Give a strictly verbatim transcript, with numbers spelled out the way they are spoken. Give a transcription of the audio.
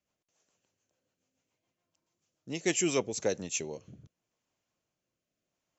не хочу запускать ничего